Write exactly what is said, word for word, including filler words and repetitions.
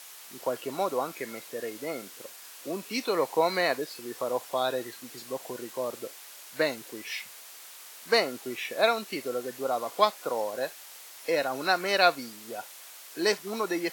in qualche modo anche metterei dentro. Un titolo come, adesso vi farò fare, ti, ti sblocco un ricordo, Vanquish. Vanquish era un titolo che durava quattro ore, era una meraviglia. Le, uno degli